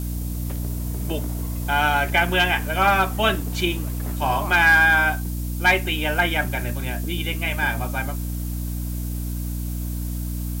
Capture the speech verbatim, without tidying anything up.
บุกการเมืองอ่ะแล้วก็ปล้นชิงของมาไล่ตีกันไล่ยำกันในพวกเนี้ยวิธีเล่นง่ายมากมาไปปั๊บ